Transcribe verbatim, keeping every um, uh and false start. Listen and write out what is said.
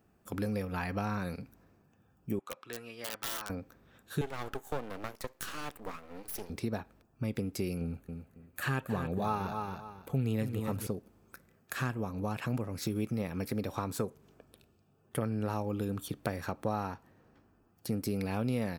กับเรื่องเลวร้ายบ้างอยู่กับเรื่องแย่ๆบ้างคือเราทุกคนนะมักจะคาดหวังสิ่งที่แบบไม่เป็นจริงคาดหวังว่าพรุ่งนี้เราจะมีความสุขคาดหวังว่าทั้งหมดของชีวิตเนี่ยมันจะมีแต่ความสุขจนเราลืมคิดไปครับว่าจริงๆแล้วเนี่ย